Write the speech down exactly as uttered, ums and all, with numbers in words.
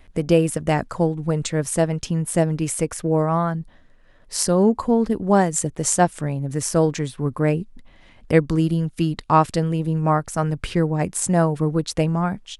The days of that cold winter of seventeen seventy-six wore on. So cold it was that the suffering of the soldiers were great, their bleeding feet often leaving marks on the pure white snow over which they marched.